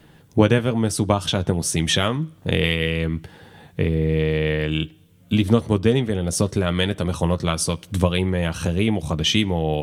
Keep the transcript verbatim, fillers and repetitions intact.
whatever מסובך שאתם עושים שם, לבנות מודלים ולנסות לאמן את המכונות לעשות דברים אחרים או חדשים או